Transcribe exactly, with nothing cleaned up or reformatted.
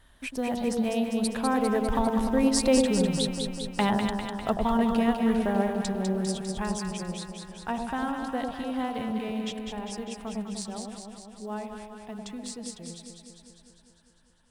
that his name was carded upon three staterooms, and, upon again referring to the list of passengers, I found that he had engaged passage for himself, wife, and two sisters.